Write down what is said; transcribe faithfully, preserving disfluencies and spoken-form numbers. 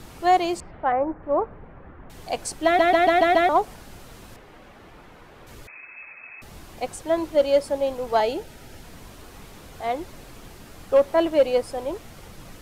Where is find through explain of explain variation in y and total variation in